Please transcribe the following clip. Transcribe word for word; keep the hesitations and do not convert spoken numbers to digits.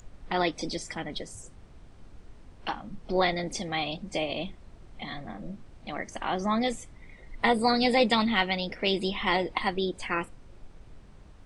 I like to just kind of just um, blend into my day, and um, it works out. As long as, as long as I don't have any crazy he heavy tasks